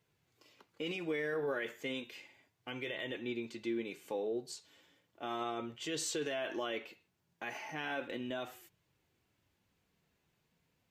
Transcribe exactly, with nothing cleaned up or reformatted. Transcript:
anywhere where I think I'm going to end up needing to do any folds, um, just so that like I have enough